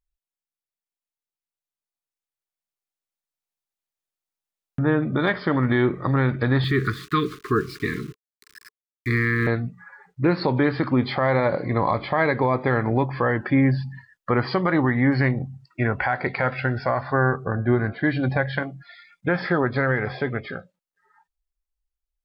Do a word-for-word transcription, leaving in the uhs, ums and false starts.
And then the next thing I'm going to do, I'm going to initiate a stealth port scan. And this will basically try to, you know, I'll try to go out there and look for I Ps. But if somebody were using, you know, packet capturing software or doing intrusion detection, this here would generate a signature.